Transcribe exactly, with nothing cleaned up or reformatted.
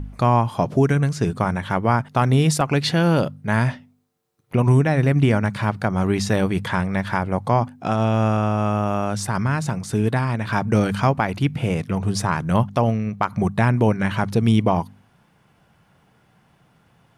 ก็ขอพูดเรื่องหนังสือก่อนนะครับว่าตอนนี้ Stock Lecture นะลงทุนได้ในเล่มเดียวนะครับกลับมารีเซลอีกครั้งนะครับแล้วก็สามารถสั่งซื้อได้นะครับโดยเข้าไปที่เพจลงทุนศาสตร์เนาะตรงปักหมุดด้านบนนะครับจะมีบอก